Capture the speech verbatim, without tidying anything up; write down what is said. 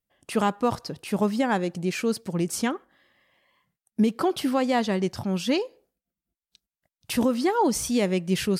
tu rapportes, tu reviens avec des choses pour les tiens. Mais quand tu voyages à l'étranger, tu reviens aussi avec des choses